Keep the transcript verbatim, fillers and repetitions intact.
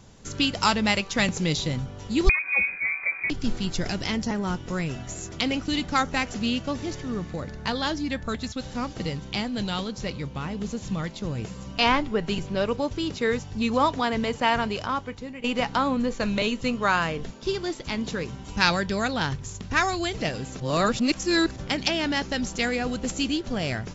Speed automatic transmission. You will safety feature of anti-lock brakes. An included Carfax vehicle history report allows you to purchase with confidence and the knowledge that your buy was a smart choice. And with these notable features, you won't want to miss out on the opportunity to own this amazing ride. Keyless entry, power door locks, power windows, floor mixer, an A M F M stereo with a C D player,